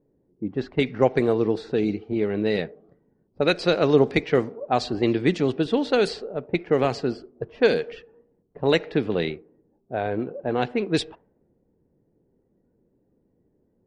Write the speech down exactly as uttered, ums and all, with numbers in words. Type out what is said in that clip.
You just keep dropping a little seed here and there. So that's a, a little picture of us as individuals, but it's also a picture of us as a church, collectively. And, and I think this